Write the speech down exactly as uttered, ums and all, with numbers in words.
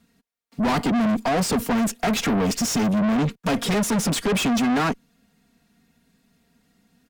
Rocket Money also finds extra ways to save you money by canceling subscriptions you're not